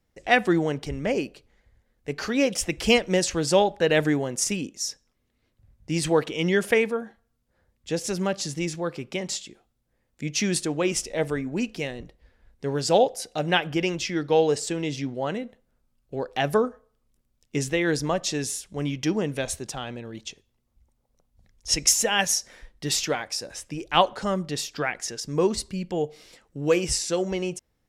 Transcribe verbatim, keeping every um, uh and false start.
everyone can make that creates the can't-miss result that everyone sees. These work in your favor just as much as these work against you. If you choose to waste every weekend, the result of not getting to your goal as soon as you wanted or ever is there as much as when you do invest the time and reach it. Success distracts us. The outcome distracts us. Most people waste so many